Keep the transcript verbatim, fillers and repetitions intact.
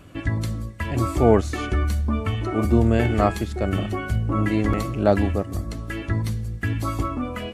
Enforce Urdu में नाफिज करना, हिंदी में लागू करना।